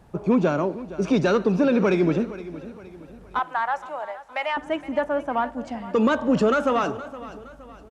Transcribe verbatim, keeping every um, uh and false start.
क्यों जा रहा हूँ इसकी इजाजत तुमसे लेनी पड़ेगी मुझे। आप नाराज क्यों हो रहे हैं? मैंने आपसे एक सीधा साधा सवाल पूछा है। तो मत पूछो ना सवाल।